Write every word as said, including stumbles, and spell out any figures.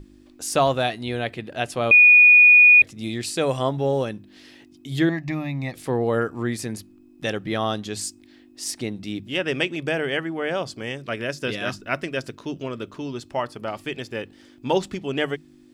saw that in you, and I could. That's why I respected you. You're so humble, and you're doing it for reasons that are beyond just skin deep. Yeah, they make me better everywhere else, man. Like that's, that's, yeah. that's I think that's the cool one of the coolest parts about fitness that most people never